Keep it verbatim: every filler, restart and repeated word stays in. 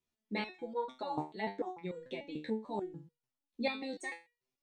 แม่ผู้มอบกอดและปลอบโยนแก่เด็กทุกคนยาเมลแจ็ค